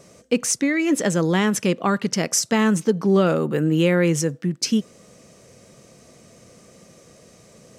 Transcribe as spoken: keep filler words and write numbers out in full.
Experience as a landscape architect spans the globe in the areas of boutique